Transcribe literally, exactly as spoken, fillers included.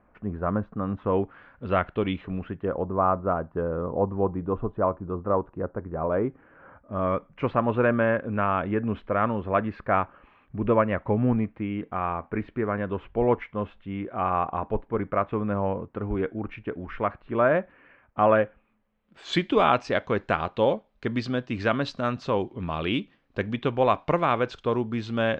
zamestnancov, za ktorých musíte odvádzať odvody do sociálky, do zdravotky a tak ďalej. Čo samozrejme na jednu stranu z hľadiska budovania komunity a prispievania do spoločnosti a, a podpory pracovného trhu je určite ušľachtilé, ale v situácii ako je táto, keby sme tých zamestnancov mali, tak by to bola prvá vec, ktorú by sme